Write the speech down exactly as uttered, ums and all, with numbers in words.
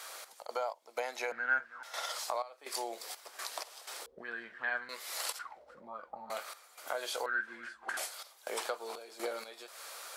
about the banjo minnow. A lot of people really have them, but I just ordered these like a couple of days ago and they just